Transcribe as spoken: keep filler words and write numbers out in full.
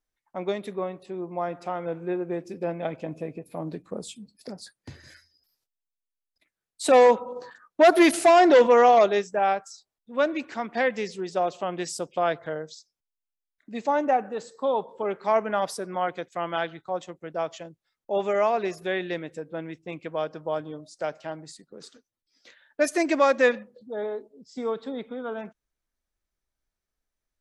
I'm going to go into my time a little bit, then I can take it from the questions. If that's... So what we find overall is that when we compare these results from these supply curves, we find that the scope for a carbon offset market from agricultural production overall is very limited when we think about the volumes that can be sequestered. Let's think about the uh, C O two equivalent